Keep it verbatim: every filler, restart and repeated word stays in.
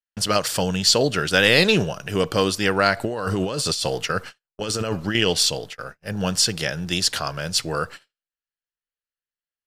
about phony soldiers, that anyone who opposed the Iraq War who was a soldier wasn't a real soldier. And once again, these comments were